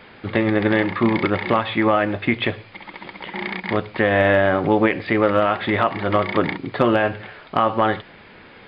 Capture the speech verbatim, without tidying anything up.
I'm thinking they're going to improve with the Flash U I in the future, but uh, we'll wait and see whether that actually happens or not. But until then, I've managed